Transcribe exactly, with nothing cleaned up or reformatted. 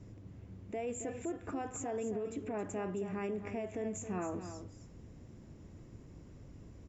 There is a food court selling roti prata behind Catherine's house.